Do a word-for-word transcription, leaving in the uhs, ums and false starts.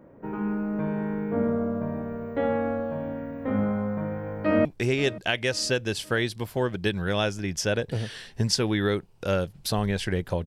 He had, I guess, said this phrase before, but didn't realize that he'd said it. Uh-huh. And so we wrote a song yesterday called